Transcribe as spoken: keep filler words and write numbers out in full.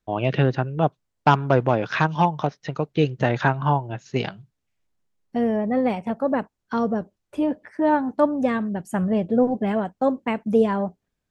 อ๋อเนี่ยเธอฉันแบบตำบ่อยๆข้างห้องเขาฉันก็เกรงใจข้างห้องอะเสียงเออนั่นแหละเธอก็แบบเอาแบบที่เครื่องต้มยำแบบสำเร็จรูปแล้วอ่ะต้มแป๊บเดียว